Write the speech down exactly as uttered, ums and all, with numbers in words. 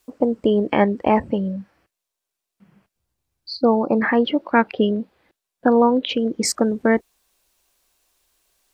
pentane, and ethane. So in hydrocracking, the long chain is converted